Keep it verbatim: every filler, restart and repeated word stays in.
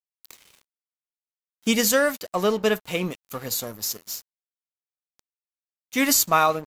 He deserved a little bit of payment for his services. Judas smiled and